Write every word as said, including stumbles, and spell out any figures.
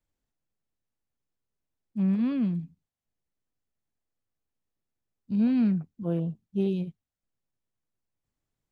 อืมอืมโอ้ยดี